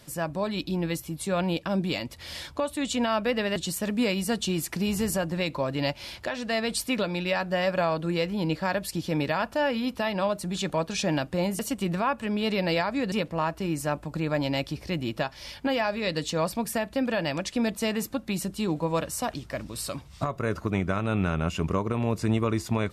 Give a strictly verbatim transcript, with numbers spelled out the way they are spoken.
za bolji investicioni ambijent. Gostujući na B devedeset će Srbija izaći iz krize za dve godine. Kaže da je već stigla milijarda evra od Ujedinjenih Arapskih Emirata i taj novac biće potrošen na penzije. dvadeset dva premijer je najavio da je plate i za pokrivanje nekih kredita. Najavio je da će osmog septembra nemački Mercedes potpisati ugovor sa Ikarbusom. A prethodnih dana na našem programu ocenjivali smo